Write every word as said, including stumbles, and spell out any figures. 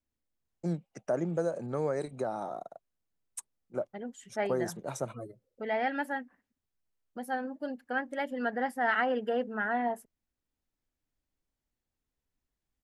التعليم بدأ ان هو يرجع. لا، ملوش مش كويس، فايدة. مش احسن حاجة. والعيال مثلا، مثلا ممكن كمان تلاقي في المدرسة عيل جايب معاه